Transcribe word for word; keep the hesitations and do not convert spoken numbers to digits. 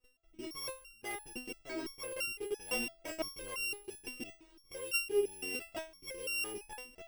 y eso va a hacer que cada cuadrante podamos bastante lograr, es decir, poder eh, acceder a un porcentaje